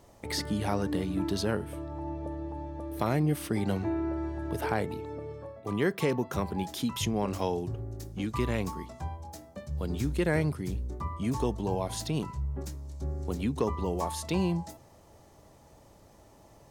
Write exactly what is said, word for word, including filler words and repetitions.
ski holiday you deserve. Find your freedom with Heidi. When your cable company keeps you on hold, you get angry. When you get angry, you go blow off steam. When you go blow off steam,